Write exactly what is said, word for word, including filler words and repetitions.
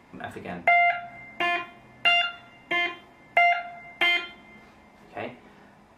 F again. Okay,